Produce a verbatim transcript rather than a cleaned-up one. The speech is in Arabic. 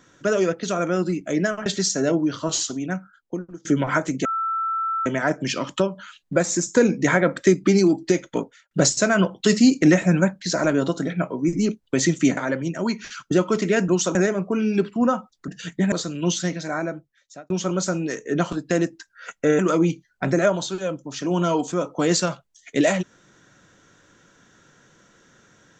بداوا يركزوا على بلدي. اي نعم مش لسه دوري خاص بينا، كله في مرحله الجامعات مش اكتر، بس ستيل دي حاجه بتبني وبتكبر. بس انا نقطتي اللي احنا نركز على الرياضات اللي احنا اوريدي كويسين فيها، عالميين قوي. وزي كره اليد بنوصل دايما كل بطوله احنا مثلا نص نهائي كاس العالم، ساعات نوصل مثلا ناخد الثالث. حلو قوي، عندنا لعيبه مصريه في برشلونه وفرق كويسه. الاهلي